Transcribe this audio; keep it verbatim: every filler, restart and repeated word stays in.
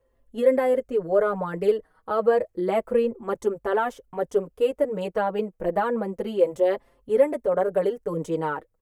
இரண்டாயிரத்து ஓராம் ஆண்டில், அவர் லேக்ரீன் மற்றும் தலாஷ் மற்றும் கேதன் மேத்தாவின் பிரதான் மந்திரி என்ற இரண்டு தொடர்களில் தோன்றினார்.